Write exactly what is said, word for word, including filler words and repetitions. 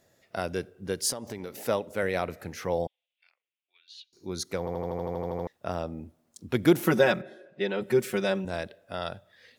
uh, that that something that felt very out of control was was going on. Um, but good for them, you know, good for them that uh,